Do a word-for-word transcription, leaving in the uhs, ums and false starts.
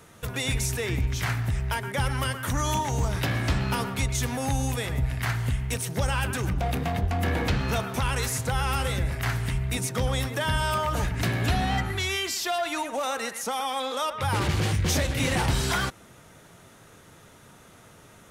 Big stage, I got my crew, I'll get you moving, it's what I do. The party's starting, it's going down. Let me show you what it's all about. Check it out.